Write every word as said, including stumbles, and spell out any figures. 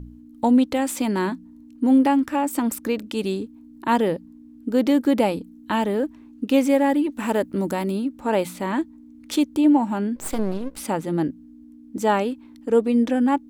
अमिताभ सेनआ मुंदांखा संस्कृतगिरि आरो गोदो गोदाय आरो गेजेरारि भारत मुगानि फरायसा क्षिति म'हन सेननि फिसाजोमोन, जाय रबिन्द्रनाथ